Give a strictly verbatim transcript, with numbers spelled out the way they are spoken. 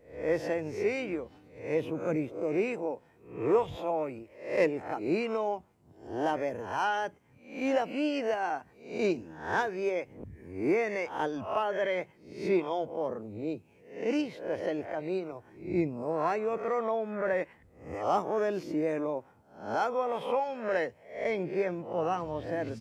Es sencillo. Jesucristo dijo, yo soy el camino, la verdad y la vida, y nadie viene al Padre sino por mí. Cristo es el camino, y no hay otro nombre debajo del cielo dado a los hombres en quien podamos ser